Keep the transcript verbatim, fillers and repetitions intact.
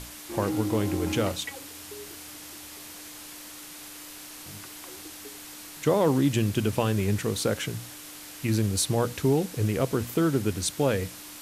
part we're going to adjust. Draw a region to define the intro section. Using the Smart tool in the upper third of the display,